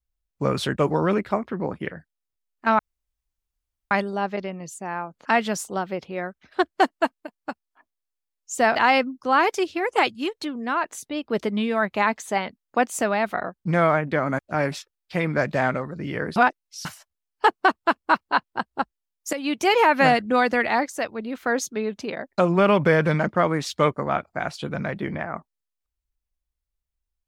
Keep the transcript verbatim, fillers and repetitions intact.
closer, but we're really comfortable here. Oh, I love it in the South. I just love it here. So I'm glad to hear that you do not speak with a New York accent whatsoever. No, I don't. I, I've tamed that down over the years. What? So you did have a Northern accent when you first moved here? A little bit, and I probably spoke a lot faster than I do now.